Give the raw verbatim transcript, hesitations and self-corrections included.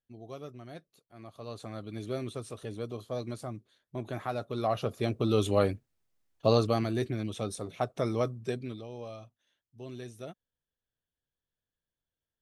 بمجرد ما مات انا خلاص، انا بالنسبه لي المسلسل خلص. بقيت بتفرج مثلا ممكن حلقه كل عشرة ايام، كل اسبوعين. خلاص بقى مليت من المسلسل. حتى الواد ابنه اللي هو بونليس ده